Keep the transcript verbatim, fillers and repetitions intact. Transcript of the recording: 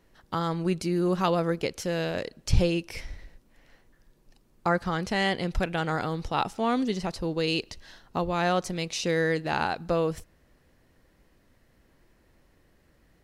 Um, we do, however, get to take our content and put it on our own platforms. We just have to wait a while to make sure that both